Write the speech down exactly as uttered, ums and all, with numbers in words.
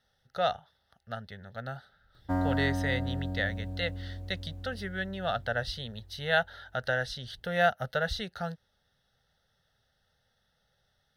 がなんていうのかな、こう冷静に見てあげて、できっと自分には新しい道や新しい人や新しい環境